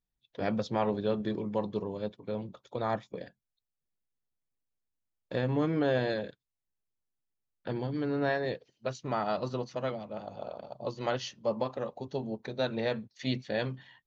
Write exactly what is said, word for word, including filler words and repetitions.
كنت بحب اسمع له فيديوهات بيقول برضه الروايات وكده، ممكن تكون عارفه يعني. المهم المهم ان انا يعني بسمع، قصدي بتفرج على، قصدي معلش ب- بقرا كتب وكده اللي هي بتفيد، فاهم؟